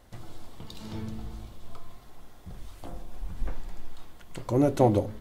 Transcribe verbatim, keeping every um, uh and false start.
Donc en attendant,